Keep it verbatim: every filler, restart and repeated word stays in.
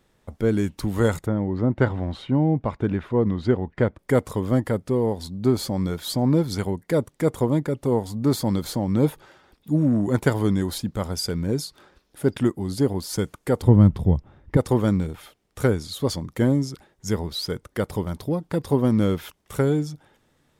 L'appel est ouverte hein, aux interventions par téléphone au zéro quatre quatre-vingt-quatorze deux cent neuf cent neuf, zéro quatre quatre-vingt-quatorze deux cent neuf cent neuf, ou intervenez aussi par S M S. Faites-le au zéro sept quatre-vingt-trois quatre-vingt-neuf treize soixante-quinze, zéro sept quatre-vingt-trois quatre-vingt-neuf treize